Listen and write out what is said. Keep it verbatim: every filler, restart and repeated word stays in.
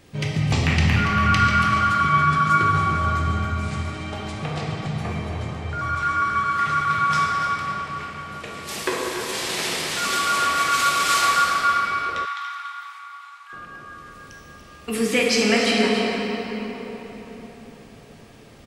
Vous êtes chez Mathurin.